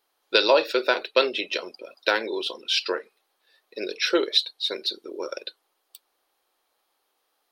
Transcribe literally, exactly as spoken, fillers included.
The life of that bungee jumper dangles on a string, in the truest sense of the word.